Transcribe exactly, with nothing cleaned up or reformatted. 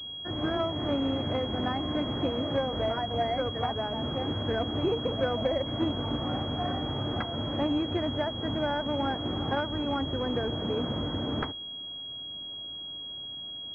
Drill thingy is a nine sixteen. Drill bit. By the way, drill bit. Drill bit. Drill bit. And you can adjust it to however, want, however you want your windows to be.